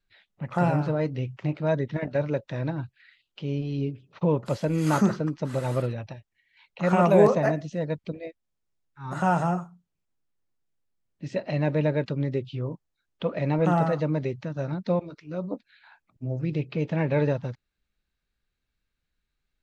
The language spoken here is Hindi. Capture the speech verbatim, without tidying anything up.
बट कसम से हाँ। भाई देखने के बाद इतना डर लगता है ना कि वो पसंद नापसंद सब बराबर हो जाता है. खैर हाँ मतलब वो ऐसा है ना, ए- जैसे अगर तुमने, हाँ, हाँ हाँ जैसे एनाबेल अगर तुमने देखी हो, तो एनाबेल पता है जब हाँ मैं देखता था ना तो मतलब मूवी देख के इतना डर जाता था.